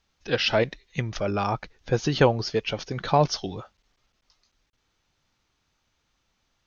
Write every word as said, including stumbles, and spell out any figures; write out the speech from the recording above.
erscheint im Verlag Versicherungswirtschaft in Karlsruhe.